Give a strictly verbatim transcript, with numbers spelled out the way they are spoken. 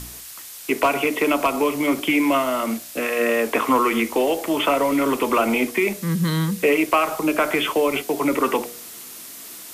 Υπάρχει έτσι ένα παγκόσμιο κύμα ε, τεχνολογικό που σαρώνει όλο τον πλανήτη. Mm-hmm. Ε, υπάρχουν κάποιες χώρες που έχουν πρωτοπορία